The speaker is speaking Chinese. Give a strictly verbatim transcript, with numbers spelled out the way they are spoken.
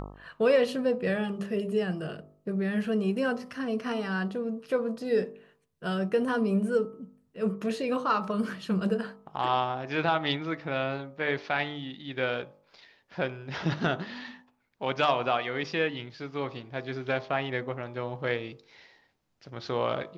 我也是被别人推荐的，就别人说你一定要去看一看呀，这部这部剧，呃，跟他名字呃不是一个画风什么的。啊，就是他名字可能被翻译译的很我知道我知道，有一些影视作品，它就是在翻译的过程中会怎么说，